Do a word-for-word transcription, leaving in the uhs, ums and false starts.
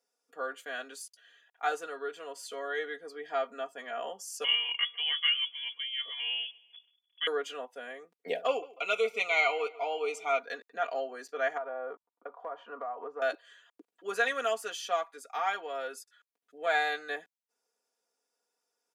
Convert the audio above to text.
Purge fan just as an original story because we have nothing else. So original thing. Yeah. Oh, another thing I always, always had, and not always, but I had a, a question about was that, was anyone else as shocked as I was when